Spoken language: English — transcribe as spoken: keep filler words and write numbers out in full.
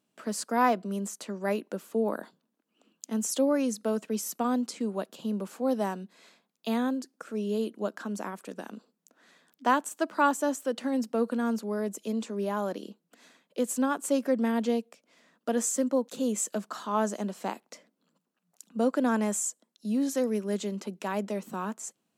Prescribe means to write before. And stories both respond to what came before them and create what comes after them. That's the process that turns Bokonon's words into reality. It's not sacred magic, but a simple case of cause and effect. Bokononists use their religion to guide their thoughts